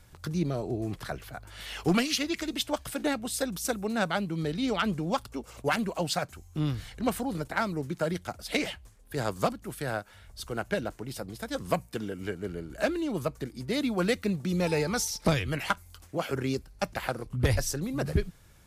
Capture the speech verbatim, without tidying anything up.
قديمه ومتخلفه، وماهيش هذيك اللي باش توقف النهب والسلب. السلب والنهب عنده ماليه وعنده وقته وعنده اوساطه. المفروض نتعاملوا بطريقه صحيح فيها الضبط وفيها سكون ابيل لا بوليس ادمنستراتيف، الضبط الامني والضبط الاداري، ولكن بما لا يمس طيب. من حق وحريه التحرك السلمي المدني.